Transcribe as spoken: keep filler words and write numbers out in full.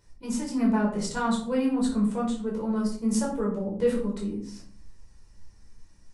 In setting about this task, William was confronted with almost insuperable difficulties.